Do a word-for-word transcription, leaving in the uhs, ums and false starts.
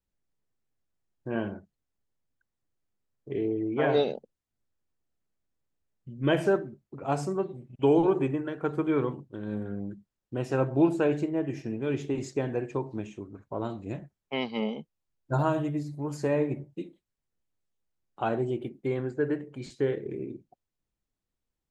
Ha. Ee, ya Hani mesela aslında doğru dediğine katılıyorum. Ee, mesela Bursa için ne düşünülüyor? İşte İskender'i çok meşhurdur falan diye. hı hı. Daha önce biz Bursa'ya gittik. Ailece gittiğimizde dedik ki işte